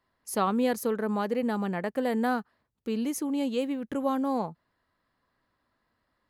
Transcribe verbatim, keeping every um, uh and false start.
சாமியார் சொல்ற மாதிரி நாம நடக்கலன்னா, பில்லி சூனியம் ஏவி விட்ருவானோ?